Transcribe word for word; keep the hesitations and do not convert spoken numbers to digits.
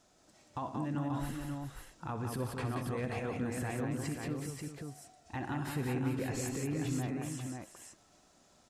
Up in the north, I was working up there helping asylum seekers and I'm feeling a strange mix